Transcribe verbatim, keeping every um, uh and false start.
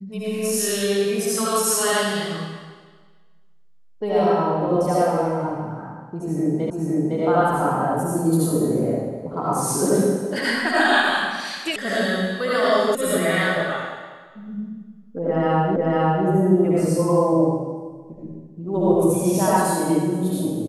你平时一直都吃外面吗？对啊，我都叫外卖嘛，其实没没办法的，自己煮的也不好吃。这可能味道不怎么样的吧？对啊，对啊，就是有时候，如果我直接下去自己煮，